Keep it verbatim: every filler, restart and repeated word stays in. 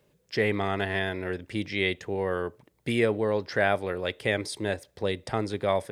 Jay Monahan or the P G A Tour, or be a world traveler like Cam Smith, played tons of golf